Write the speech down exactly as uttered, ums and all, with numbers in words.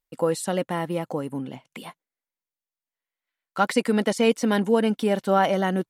koissa lepääviä koivunlehtiä. kaksikymmentäseitsemän vuoden kiertoa elänyt